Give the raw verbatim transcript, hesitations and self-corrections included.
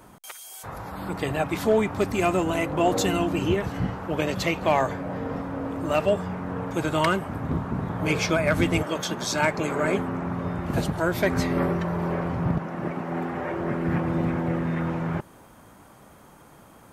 Okay, now before we put the other lag bolts in over here, we're going to take our level, put it on, make sure everything looks exactly right. That's perfect.